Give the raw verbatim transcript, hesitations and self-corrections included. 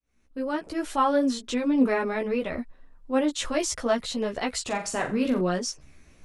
We went through Follen's German grammar and Reader. What a choice collection of extracts that Reader was!